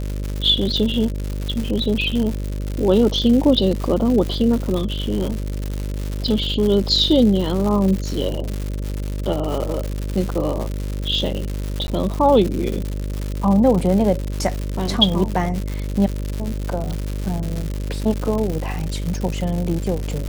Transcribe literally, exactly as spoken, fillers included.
是就是就是就是我有听过这个歌，但我听的可能是就是去年浪姐的那个谁陈浩宇哦，那我觉得那个唱唱的一般。你要那个嗯 P 歌舞台陈楚生、李玖哲